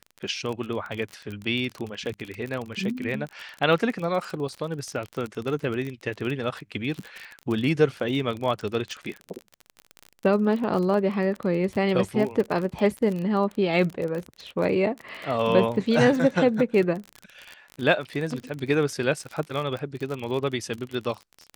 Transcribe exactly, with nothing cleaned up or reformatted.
في الشغل وحاجات في البيت ومشاكل هنا ومشاكل إمم. هنا. أنا قُلت لِك إن أنا الأخ الوسطاني بس اعت تقدري تعتبريني تعتبريني الأخ الكبير والleader في أي مجموعة تقدري تشوفيها. طب ما شاء الله دي حاجة كويسة يعني، بس هي ففوق بتبقى بتحس إن هو في عبء بس شوية، بس آه. في ناس بتحب كده. لأ، في ناس بتحب كده، بس للأسف حتى لو أنا باحب كده الموضوع ده بيسبب لي ضغط.